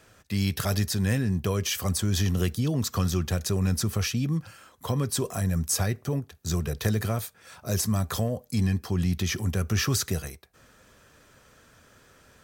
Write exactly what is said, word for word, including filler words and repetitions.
Die traditionellen deutsch-französischen Regierungskonsultationen zu verschieben, komme zu einem Zeitpunkt, so der Telegraph, als Macron innenpolitisch unter Beschuss gerät.